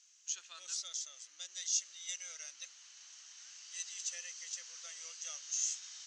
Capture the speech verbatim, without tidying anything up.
Efendim. Dostlar sağ olsun. Ben de şimdi yeni öğrendim. Yedi çeyrek geçe buradan yolcu almış.